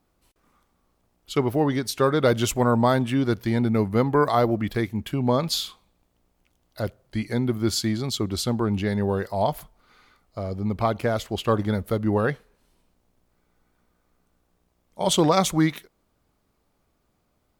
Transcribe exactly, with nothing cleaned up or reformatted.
So before we get started, I just want to remind you that at the end of November, I will be taking two months at the end of this season, so December and January off. Uh, then the podcast will start again in February. Also, last week,